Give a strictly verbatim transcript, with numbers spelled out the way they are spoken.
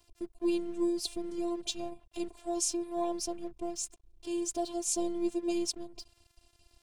The queen rose from the armchair, and crossing her arms on her breast, gazed at her son with amazement.